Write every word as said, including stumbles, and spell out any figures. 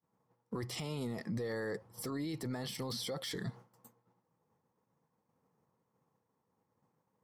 retain their three-dimensional structure.